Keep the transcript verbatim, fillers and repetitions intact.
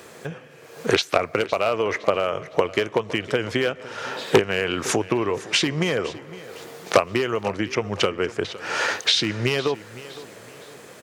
estar preparados para cualquier contingencia en el futuro, sin miedo. También lo hemos dicho muchas veces, sin miedo